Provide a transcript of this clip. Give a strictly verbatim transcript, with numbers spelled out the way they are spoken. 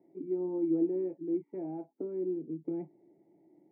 Yo igual lo, lo hice harto el, el tema